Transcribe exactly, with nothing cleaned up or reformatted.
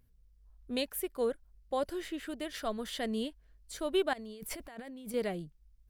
মেক্সিকোর পথশিশুদের সমস্যা নিয়ে ছবি বানিয়েছে তারা নিজেরাই।